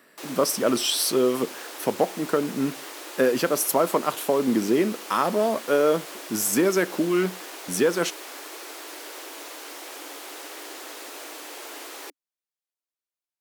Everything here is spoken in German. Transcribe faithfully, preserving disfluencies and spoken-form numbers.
was die alles äh, verbocken könnten. Äh, ich habe erst zwei von acht Folgen gesehen, aber äh, sehr, sehr cool, sehr, sehr